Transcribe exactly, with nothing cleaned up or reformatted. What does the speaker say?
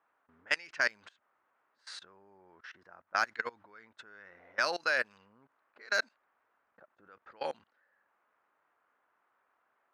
many times. So she's a bad girl going to hell then. Okay then, cut to the prom.